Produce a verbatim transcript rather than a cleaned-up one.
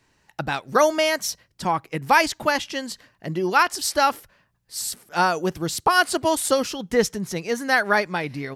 about romance, talk advice questions, and do lots of stuff uh, with responsible social distancing. Isn't that right, my dear?